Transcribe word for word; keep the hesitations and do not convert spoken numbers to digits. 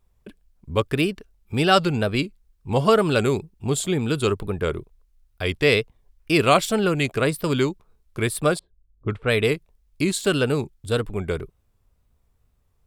బక్రీద్, మిలాదున్ నబి, మొహర్రంలను ముస్లింలు జరుపుకుంటారు, అయితే ఈ రాష్ట్రంలోని క్రైస్తవులు క్రిస్మస్, గుడ్ ఫ్రైడే, ఈస్టర్లను జరుపుకుంటారు.